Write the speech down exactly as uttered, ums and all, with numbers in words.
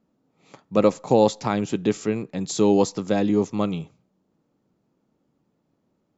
But of course times were different and so was the value of money.